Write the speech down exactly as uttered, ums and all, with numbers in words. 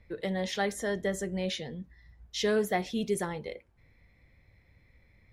in a Schleicher designation shows that he designed it.